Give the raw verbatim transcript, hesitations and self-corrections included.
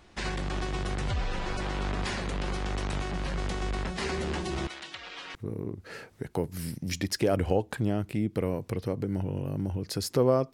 jako vždycky ad hoc nějaký pro, pro to, aby mohl, mohl cestovat.